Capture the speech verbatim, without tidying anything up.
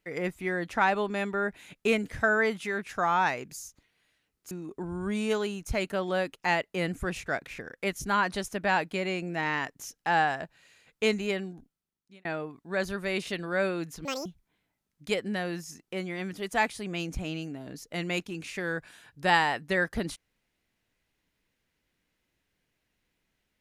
if you're a tribal member, encourage your tribes to really take a look at infrastructure. It's not just about getting that uh, Indian, you know, reservation roads money, getting those in your inventory. It's actually maintaining those and making sure that they're constructed